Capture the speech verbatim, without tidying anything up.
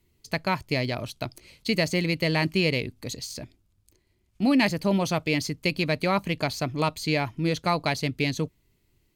kahtiajaosta. Sitä selvitellään Tiedeykkösessä. Muinaiset homo sapiensit tekivät jo Afrikassa lapsia myös kaukaisempien sukupuolien